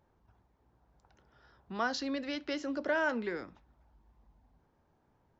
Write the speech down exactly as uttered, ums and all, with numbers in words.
маша и медведь песенка про англию